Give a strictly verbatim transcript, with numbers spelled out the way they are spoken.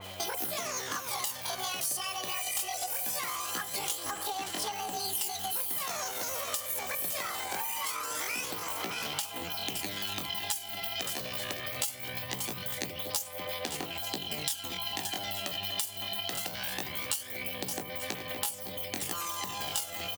What's up? And now I'm shouting out this nigga. What's up? Okay, okay, I'm killing these niggas. What's up? So what's up?